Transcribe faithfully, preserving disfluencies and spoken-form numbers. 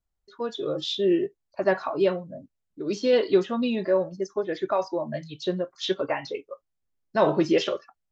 挫折是他在考验我们，有一些有时候命运给我们一些挫折是告诉我们你真的不适合干这个，那我会接受它。